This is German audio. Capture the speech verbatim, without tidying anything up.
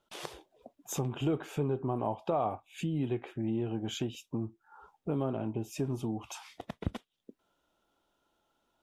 Zum Glück findet man auch da viele queere Geschichten, wenn man ein bisschen sucht.